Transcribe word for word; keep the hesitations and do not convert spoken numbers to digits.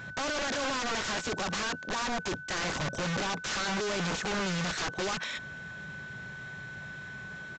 ต้องระมัดระวังนะคะสุขภาพด้านจิตใจของคนรอบข้างด้วยในช่วงนี้นะคะเพราะว่า